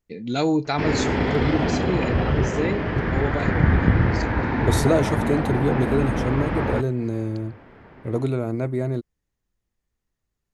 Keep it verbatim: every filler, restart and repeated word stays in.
لو اتعمل انترفيو مثالي هيبقى عامل ازاي، هو بقى هيبقى عامل ازاي بالظبط. بس لا، شفت انترفيو قبل كده لهشام ماجد، قال ان الرجل العناب يعني